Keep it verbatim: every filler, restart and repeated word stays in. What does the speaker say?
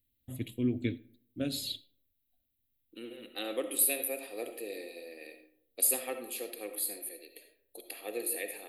يدخلوا كده بس. مم. انا برضو السنه اللي فاتت حضرت، بس انا حضرت مشروع التخرج السنه اللي فاتت. كنت حاضر ساعتها